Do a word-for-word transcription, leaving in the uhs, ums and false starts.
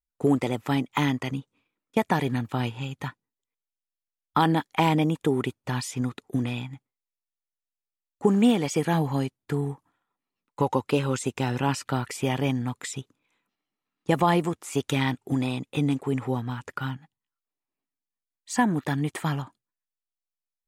Kuuntele vain ääntäni ja tarinan vaiheita. Anna ääneni tuudittaa sinut uneen. Kun mielesi rauhoittuu, koko kehosi käy raskaaksi ja rennoksi, ja vaivut sikään uneen ennen kuin huomaatkaan. Sammuta nyt valo.